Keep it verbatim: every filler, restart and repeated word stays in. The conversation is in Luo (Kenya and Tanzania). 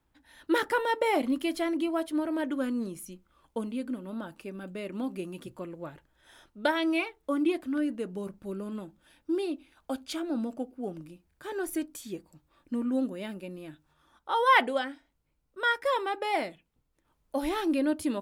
Maka maber nikech an gi wach moro madwa nyisi. Ondiegno nomake maber mogeng'e kik olwar. Bang'e ondiek noidhe bor polo no mi ochamo moko kuomgi. Kano setieko noluongo Oyange niya, owadwa maka maber. Oyange notimo